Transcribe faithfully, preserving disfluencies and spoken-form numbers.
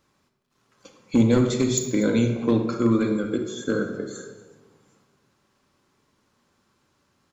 He noticed the unequal cooling of its surface.